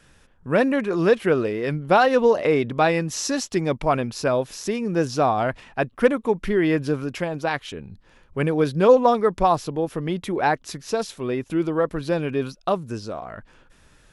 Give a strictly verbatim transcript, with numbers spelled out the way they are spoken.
Rendered literally invaluable aid by insisting upon himself seeing the Tsar at critical periods of the transaction, when it was no longer possible for me to act successfully through the representatives of the Tsar,